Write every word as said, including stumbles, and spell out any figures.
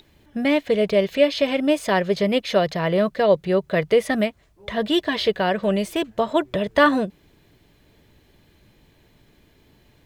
मैं फिलाडेल्फिया शहर में सार्वजनिक शौचालयों का उपयोग करते समय ठगी का शिकार होने से बहुत डरता हूँ।